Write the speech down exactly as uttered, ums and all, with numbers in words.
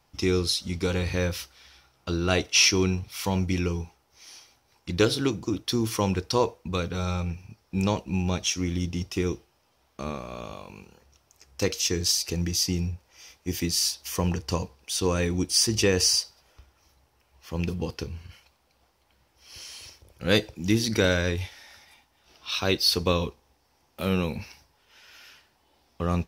details, you gotta have a light shown from below. It does look good too from the top, but um, not much really detailed um, textures can be seen if it's from the top. So I would suggest from the bottom. Right, this guy hides about, I don't know, around